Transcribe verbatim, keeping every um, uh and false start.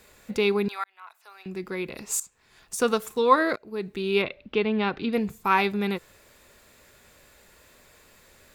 a day when you are not feeling the greatest. So the floor would be getting up even five minutes